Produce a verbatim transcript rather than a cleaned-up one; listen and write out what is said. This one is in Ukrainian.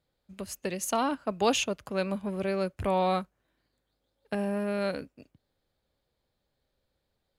або в сторісах, або ж от коли ми говорили про е,